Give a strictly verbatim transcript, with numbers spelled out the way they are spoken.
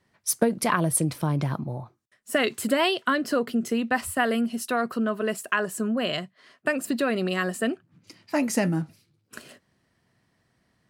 spoke to Alison to find out more. So today I'm talking to best-selling historical novelist Alison Weir. Thanks for joining me, Alison. Thanks, Emma.